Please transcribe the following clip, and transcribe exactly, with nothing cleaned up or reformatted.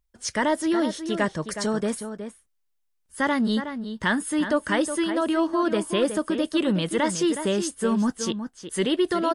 力強い引きが特徴です。さらに、淡水と海水の両方で生息できる珍しい性質を持ち、釣り人の